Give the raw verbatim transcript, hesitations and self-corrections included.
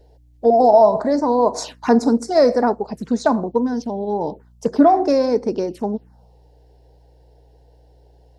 어어어. 그래서 반 전체 애들하고 같이 도시락 먹으면서 이제 그런 게 되게 정,